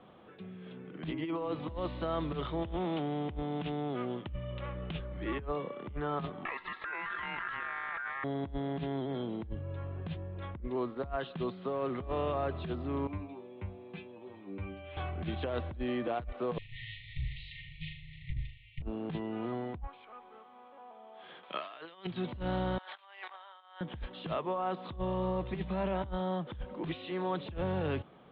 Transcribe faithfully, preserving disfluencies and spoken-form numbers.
میگی باز واسم بخون، بیا اینم گذشت دو سال راحت چه زود میچسبید حتی الان تو تنهای من شبا از خواب میپرم گوشیمو چک